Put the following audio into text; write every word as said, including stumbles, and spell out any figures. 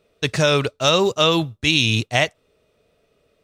the code O O B at